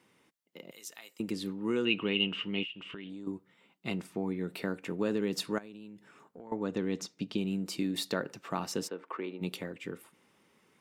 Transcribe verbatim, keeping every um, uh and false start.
is I think is really great information for you and for your character, whether it's writing or whether it's beginning to start the process of creating a character.